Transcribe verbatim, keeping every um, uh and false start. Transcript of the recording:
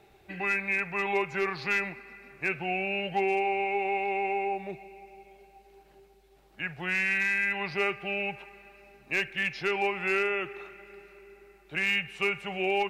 бы не был одержим недугом. И был же тут некий человек, тридцать восемь